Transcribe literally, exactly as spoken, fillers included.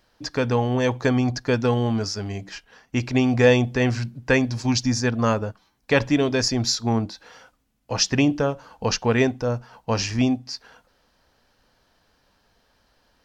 de cada um é o caminho de cada um, meus amigos, e que ninguém tem, tem de vos dizer nada. Quer tirem o décimo segundo aos trinta, aos quarenta, aos vinte,